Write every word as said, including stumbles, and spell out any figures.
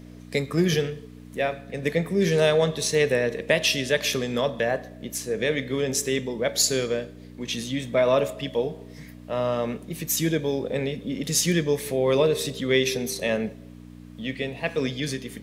Conclusion. Yeah, in the conclusion I want to say that Apache is actually not bad. It's a very good and stable web server which is used by a lot of people. Um, if it's suitable, and it, it is suitable for a lot of situations, and you can happily use it if it